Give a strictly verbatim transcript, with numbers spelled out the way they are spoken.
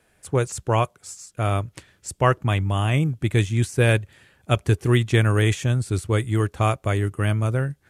That's what sparked, uh, sparked my mind, because you said up to three generations is what you were taught by your grandmother.